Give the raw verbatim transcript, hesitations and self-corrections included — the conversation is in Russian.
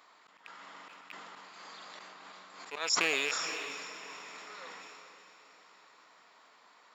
Классный их.